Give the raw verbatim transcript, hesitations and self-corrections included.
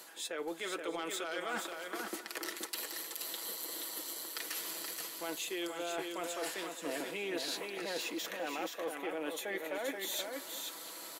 So we'll give it so the we'll once over. Once over. Once you, uh, once, uh, once I've finished now, here's how she's come up. I've given her two coats.